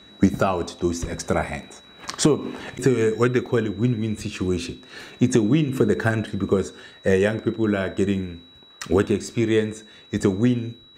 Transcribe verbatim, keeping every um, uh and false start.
without those extra hands. So it's a, what they call a win-win situation. It's a win for the country because uh, young people are getting work experience. It's a win